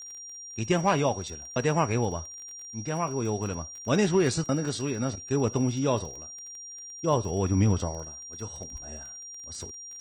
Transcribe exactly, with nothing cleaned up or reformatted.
给电话要回去了，把电话给我吧，你电话给我邮回来吧。我那时候也是，那个时候也那给我东西要走了，要走我就没有招了，我就哄他呀，我手